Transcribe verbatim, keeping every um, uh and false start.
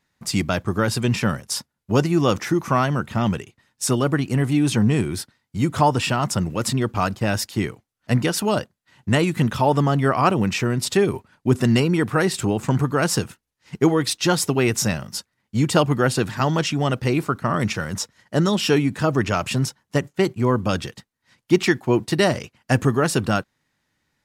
To you by Progressive Insurance. Whether you love true crime or comedy, celebrity interviews or news, you call the shots on what's in your podcast queue. And guess what? Now you can call them on your auto insurance too with the Name Your Price tool from Progressive. It works just the way it sounds. You tell Progressive how much you want to pay for car insurance, and they'll show you coverage options that fit your budget. Get your quote today at progressive dot com.